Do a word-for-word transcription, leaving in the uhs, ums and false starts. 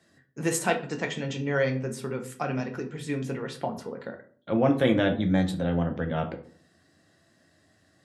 this type of detection engineering that sort of automatically presumes that a response will occur. And one thing that you mentioned that I want to bring up